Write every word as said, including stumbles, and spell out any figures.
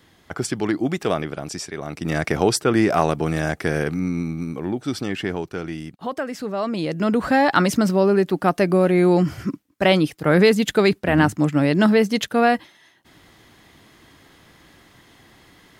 Ako ste boli ubytovaní v rámci Srí Lanky? Nejaké hostely alebo nejaké mm, luxusnejšie hotely? Hotely sú veľmi jednoduché a my sme zvolili tú kategóriu pre nich trojhviezdičkových, pre nás možno jednohviezdičkové.